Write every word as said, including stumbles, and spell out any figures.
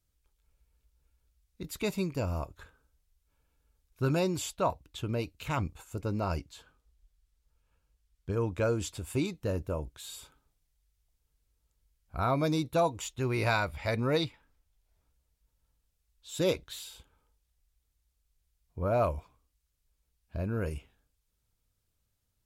It's getting dark. The men stop to make camp for the night. Bill goes to feed their dogs. How many dogs do we have, Henry? Six. Well, Henry,